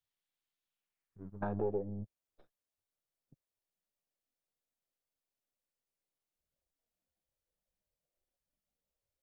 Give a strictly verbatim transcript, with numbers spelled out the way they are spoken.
Rica ederim.